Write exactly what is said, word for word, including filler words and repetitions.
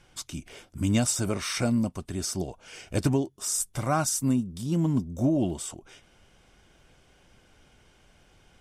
меня совершенно потрясло. Это был страстный гимн голосу.